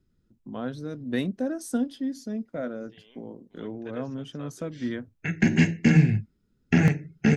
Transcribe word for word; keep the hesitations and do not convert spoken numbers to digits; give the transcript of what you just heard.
Mas é bem interessante isso, hein, cara? Sim, Tipo, muito eu realmente não interessante, sabe? sabia.